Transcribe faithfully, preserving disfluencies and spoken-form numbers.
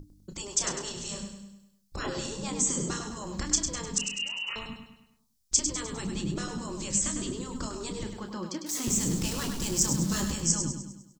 Tình trạng nghỉ việc. Quản lý nhân sự bao gồm các chức năng. Chức năng hoạch định bao gồm việc xác định nhu cầu nhân lực của tổ chức, xây dựng kế hoạch tuyển dụng và tuyển dụng.